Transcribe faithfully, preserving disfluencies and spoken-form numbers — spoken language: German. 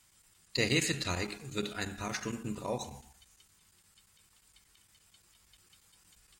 Der Hefeteig wird ein paar Stunden brauchen.